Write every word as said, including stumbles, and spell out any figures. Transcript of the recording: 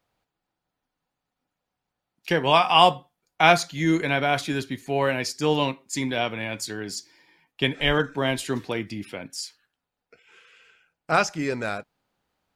Okay, well, I'll ask you, and I've asked you this before, and I still don't seem to have an answer, is can Erik Brannstrom play defense? Ask Ian that.